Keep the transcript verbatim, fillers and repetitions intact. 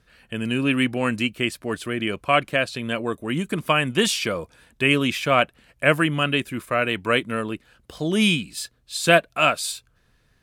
and the newly reborn D K Sports Radio podcasting network, where you can find this show, Daily Shot, every Monday through Friday, bright and early. Please set us